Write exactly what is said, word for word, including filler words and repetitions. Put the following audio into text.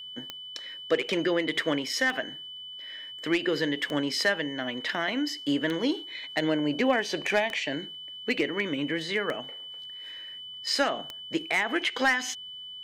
but it can go into twenty-seven. three goes into twenty-seven nine times evenly, and when we do our subtraction, we get a remainder zero. So, the average class